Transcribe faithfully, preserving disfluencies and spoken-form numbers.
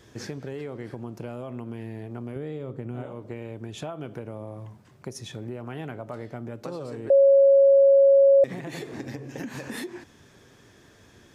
Siempre digo que como entrenador no me, no me veo, que no es algo que me llame, pero qué sé yo, el día de mañana capaz que cambia todo. Y...